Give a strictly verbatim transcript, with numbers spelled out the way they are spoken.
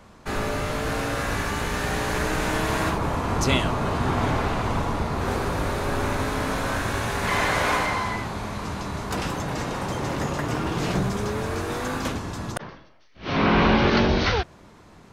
Tim.